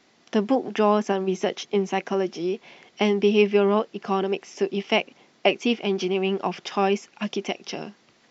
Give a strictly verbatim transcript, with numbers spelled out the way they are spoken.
the book draws on research in psychology and behavioural economics to effect active engineering of choice architecture